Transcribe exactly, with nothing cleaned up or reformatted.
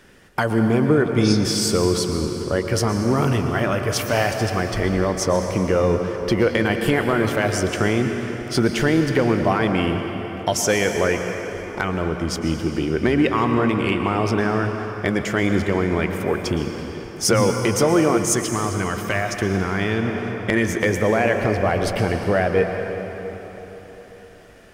I remember it being so smooth, right? Because I'm running, right? Like as fast as my ten-year-old self can go to go, and I can't run as fast as the train. So the train's going by me, I'll say it like, I don't know what these speeds would be, but maybe I'm running eight miles an hour and the train is going like fourteen. So it's only going six miles an hour faster than I am. And as, as the ladder comes by, I just kind of grab it